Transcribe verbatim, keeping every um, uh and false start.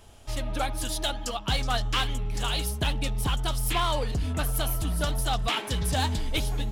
Im Drug-Zustand nur einmal angreifst, dann gibt's hart aufs Maul. Was hast du sonst erwartet, hä? Ich bin